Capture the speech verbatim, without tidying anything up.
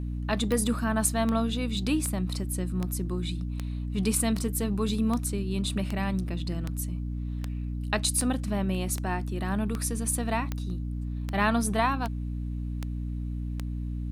Ač bezduchá na svém loži, vždy jsem přece v moci boží. Vždy jsem přece v boží moci, jenž mě chrání každé noci. Ač co mrtvé mi je spáti, ráno duch se zase vrátí. Ráno zdráva